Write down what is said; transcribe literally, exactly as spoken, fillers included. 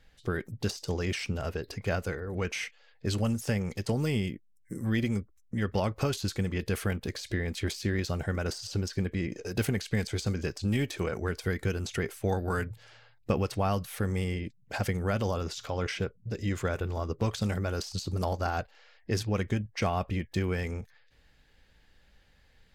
distillation of it together, which is one thing. It's only reading your blog post is going to be a different experience. Your series on Hermeticism is going to be a different experience for somebody that's new to it, where it's very good and straightforward. But what's wild for me, having read a lot of the scholarship that you've read and a lot of the books on Hermeticism and all that, is what a good job you're doing